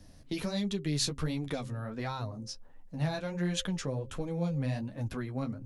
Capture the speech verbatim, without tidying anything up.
He claimed to be supreme governor of the islands, and had under his control twenty-one men and three women.